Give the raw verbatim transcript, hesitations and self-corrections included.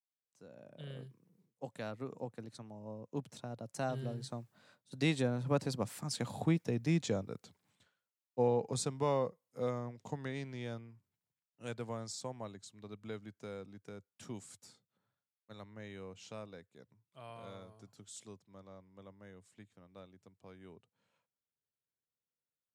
mm. åka, åka liksom och uppträda, tävla mm. liksom. Så D J:n, så bara tänkte jag bara, fan ska jag skita i D J-andet? Och, och sen bara um, kom jag in i en, det var en sommar liksom, där det blev lite, lite tufft mellan mig och kärleken. Ah. Uh, det tog slut mellan, mellan mig och flickvännen där en liten period.